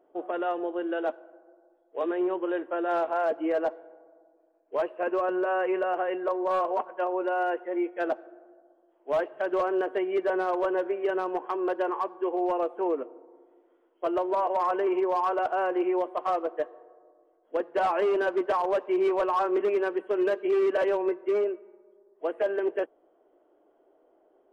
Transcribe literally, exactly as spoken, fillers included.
فلا مضل له ومن يضلل فلا هادي له، وأشهد أن لا إله إلا الله وحده لا شريك له، وأشهد أن سيدنا ونبينا محمدا عبده ورسوله صلى الله عليه وعلى آله وصحابته والداعين بدعوته والعاملين بسنته إلى يوم الدين وسلم تسليما.